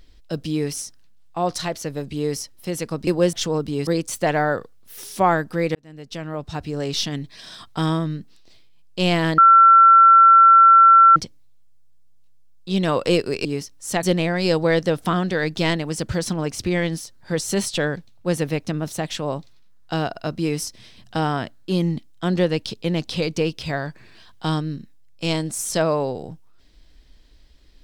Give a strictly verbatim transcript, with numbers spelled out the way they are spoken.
abuse, all types of abuse, physical abuse, sexual abuse, rates that are far greater than the general population. Um, and, you know, it, it sex an area where the founder, again, it was a personal experience. Her sister was a victim of sexual uh, abuse uh, in under the in a care, daycare, um, and so